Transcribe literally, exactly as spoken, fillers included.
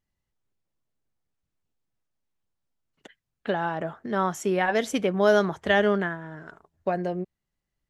Claro, no, sí, a ver si te puedo mostrar una, cuando